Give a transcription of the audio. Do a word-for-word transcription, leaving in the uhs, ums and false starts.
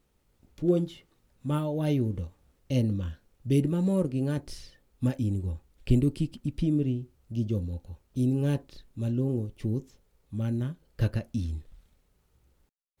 Puonj ma wayudo en ma: bed mamor gi ng'at ma in-go, kendo kik ipimri gi jomoko. In ng'at malong'o chuth mana kaka in.